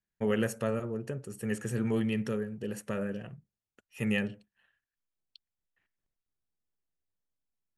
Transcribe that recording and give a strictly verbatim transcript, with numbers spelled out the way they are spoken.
mover la espada a vuelta, entonces tenías que hacer el movimiento de, de la espada, era genial.